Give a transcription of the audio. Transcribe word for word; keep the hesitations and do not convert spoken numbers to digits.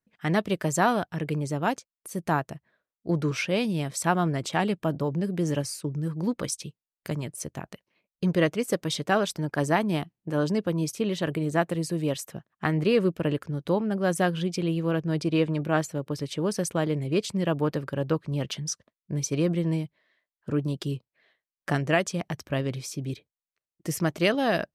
Она приказала организовать, цитата, «удушение в самом начале подобных безрассудных глупостей». Конец цитаты. Императрица посчитала, что наказание должны понести лишь организаторы изуверства. Андрея выпороли кнутом на глазах жителей его родной деревни Братство, после чего сослали на вечные работы в городок Нерчинск, на серебряные рудники. Кондратия отправили в Сибирь. Ты смотрела